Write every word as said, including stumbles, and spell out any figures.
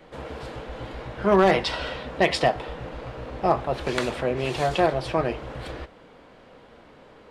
Alright, next step. Oh, that's been in the frame the entire time, that's funny.